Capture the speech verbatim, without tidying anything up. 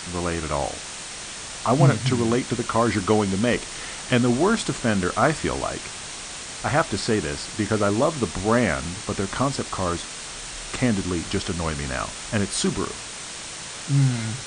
relate at all. I want mm-hmm. it to relate to the cars you're going to make. And the worst offender, I feel like, I have to say this, because I love the brand, but their concept cars candidly just annoy me now. And it's Subaru. Mm.